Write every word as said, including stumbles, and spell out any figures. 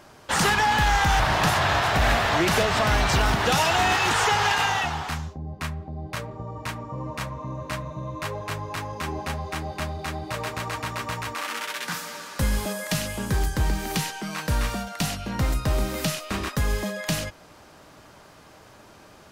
Rico finds Namdali.